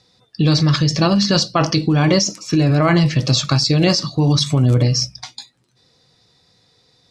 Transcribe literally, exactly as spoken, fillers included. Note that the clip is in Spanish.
Los magistrados y los particulares celebraban en ciertas ocasiones juegos fúnebres.